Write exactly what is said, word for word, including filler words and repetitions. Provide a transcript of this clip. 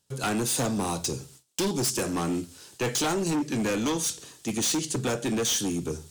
Eine Fermate. Du bist der Mann. Der Klang hängt in der Luft, die Geschichte bleibt in der Schwebe.